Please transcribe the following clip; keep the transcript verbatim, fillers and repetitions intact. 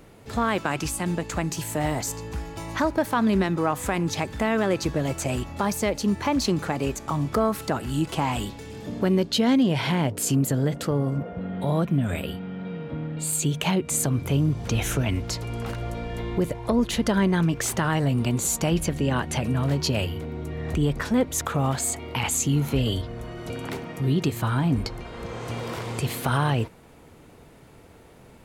Apply by December twenty-first. Help a family member or friend check their eligibility by searching pension credit on gov dot U K. When the journey ahead seems a little ordinary, seek out something different. With ultra-dynamic styling and state-of-the-art technology, the Eclipse Cross S U V. Redefined. Defied.